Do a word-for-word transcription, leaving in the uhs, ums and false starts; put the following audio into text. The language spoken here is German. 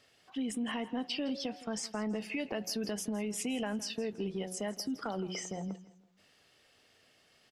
Abwesenheit natürlicher Fressfeinde führt dazu, dass Neuseelands Vögel hier sehr zutraulich sind.